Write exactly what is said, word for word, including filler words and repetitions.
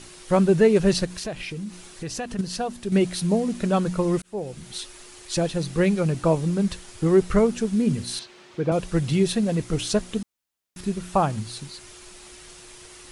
From the day of his accession, he set himself to make small economical reforms, such as bring on a government the reproach of meanness, without producing any perceptible to the finances.